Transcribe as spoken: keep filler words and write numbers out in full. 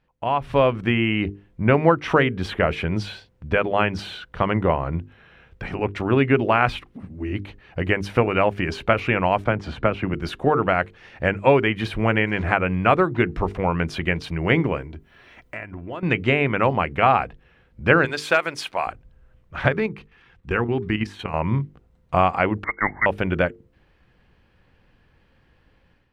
Off of the no more trade discussions, deadline's come and gone. They looked really good last week against Philadelphia, especially on offense, especially with this quarterback. And, oh, they just went in and had another good performance against New England and won the game. And, oh, my God, they're in the seventh spot. I think there will be some, uh, I would put myself into that